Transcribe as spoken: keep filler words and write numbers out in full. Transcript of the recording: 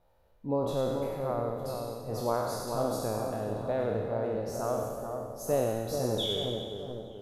Motor carved his wife's tombstone and buried her in the South Salem Cemetery.